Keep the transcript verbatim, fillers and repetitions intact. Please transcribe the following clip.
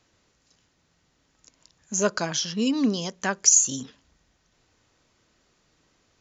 закажи мне такси